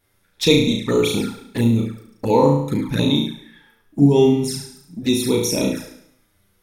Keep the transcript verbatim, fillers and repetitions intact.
check the person and or company who owns this website.